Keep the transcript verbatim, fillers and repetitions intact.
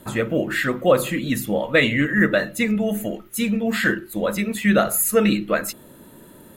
学部是过去一所位于日本京都府京都市左京区的私立短期